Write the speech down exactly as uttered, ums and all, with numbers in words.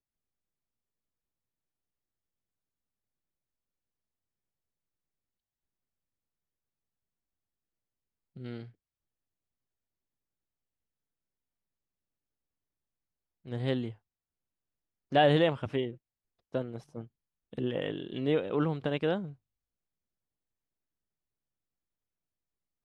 امم. الهيليا. لا الهيليا خفيف. استنى استنى. ال... ال... النيو- قولهم تاني كده.